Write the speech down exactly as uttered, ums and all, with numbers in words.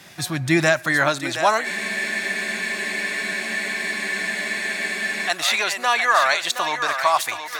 would do that for your husbands. Why don't you? And she goes, no, you're all right, just a little bit of coffee.